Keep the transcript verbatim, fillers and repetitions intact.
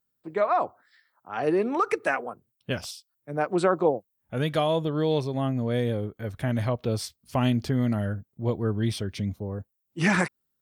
We go, oh, I didn't look at that one. Yes. And that was our goal. I think all the rules along the way have, have kind of helped us fine tune our what we're researching for. Yeah.